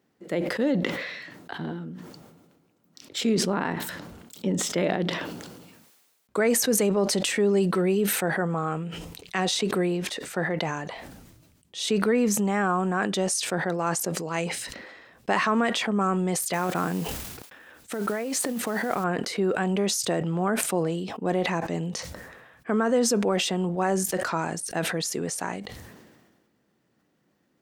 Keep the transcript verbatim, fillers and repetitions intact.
They could um, choose life instead. Grace was able to truly grieve for her mom as she grieved for her dad. She grieves now not just for her loss of life, but how much her mom missed out on. For Grace and for her aunt, who understood more fully what had happened, her mother's abortion was the cause of her suicide.